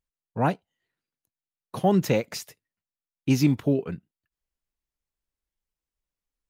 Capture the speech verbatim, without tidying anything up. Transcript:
right? Context is important.